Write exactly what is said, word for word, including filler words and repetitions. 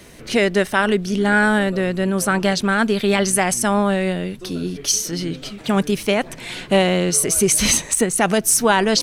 Que de faire le bilan de, de nos engagements, des réalisations euh, qui, qui, qui ont été faites. Euh, c'est, c'est, c'est, ça va de soi, là.